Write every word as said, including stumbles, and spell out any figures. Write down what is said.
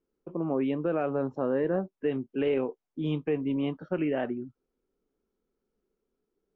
promoviendo las lanzaderas de empleo y emprendimiento solidario.